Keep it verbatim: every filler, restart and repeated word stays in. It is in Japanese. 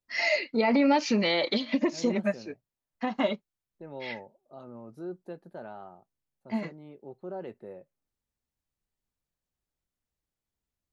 やりますね。やります、やりやります。ますよね。はい。でも、あの、ずーっとやってたら、さすがに怒られて、